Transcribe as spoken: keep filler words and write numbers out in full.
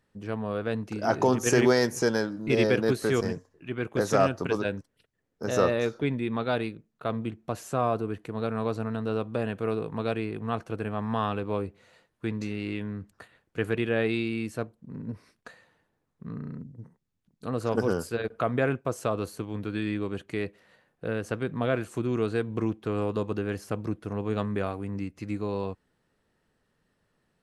diciamo eventi a conseguenze riper- nel, di ripercussioni, nel ripercussioni esatto, nel presente. Esatto. Eh, quindi magari cambi il passato perché magari una cosa non è andata bene, però magari un'altra te ne va male poi. Quindi mh, preferirei sap- mh, non lo so, forse cambiare il passato a questo punto ti dico perché eh, sape- magari il futuro se è brutto, dopo deve restare brutto, non lo puoi cambiare, quindi ti dico